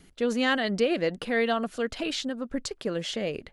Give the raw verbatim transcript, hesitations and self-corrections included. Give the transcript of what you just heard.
Josiana and David carried on a flirtation of a particular shade.